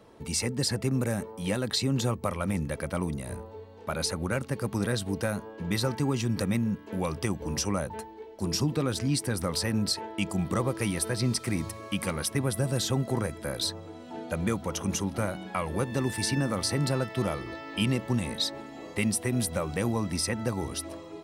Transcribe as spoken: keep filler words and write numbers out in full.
disset de setembre hi ha eleccions al Parlament de Catalunya. Per assegurar-te que podràs votar, vés al teu ajuntament o al teu consolat. Consulta les llistes del cens i comprova que hi estàs inscrit i que les teves dades són correctes. També ho pots consultar al web de l'Oficina del Cens Electoral, I N E punt es. Tens temps del deu al disset d'agost.